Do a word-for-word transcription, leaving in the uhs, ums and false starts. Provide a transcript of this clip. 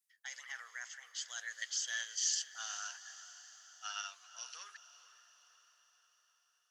I even have a reference letter that says, uh, um, although